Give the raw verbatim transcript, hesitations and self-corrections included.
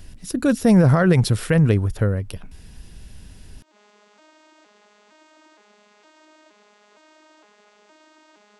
It's a good thing the Harlings are friendly with her again.